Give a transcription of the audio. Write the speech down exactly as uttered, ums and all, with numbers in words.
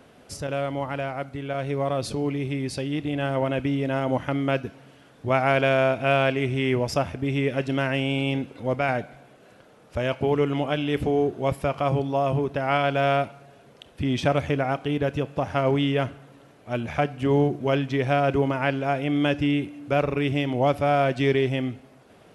السلام على عبد الله ورسوله سيدنا ونبينا محمد وعلى آله وصحبه أجمعين، وبعد. فيقول المؤلف وفقه الله تعالى في شرح العقيدة الطحاوية: الحج والجهاد مع الأئمة برهم وفاجرهم.